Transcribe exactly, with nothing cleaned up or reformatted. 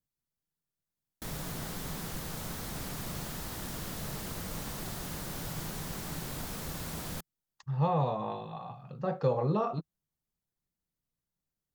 Ah, d'accord. Là,